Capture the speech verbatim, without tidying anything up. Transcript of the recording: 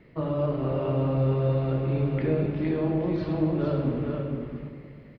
رسلا